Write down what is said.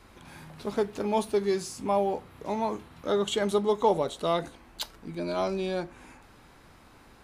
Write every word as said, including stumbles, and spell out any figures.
Trochę ten mostek jest mało, on, ja go chciałem zablokować, tak? I generalnie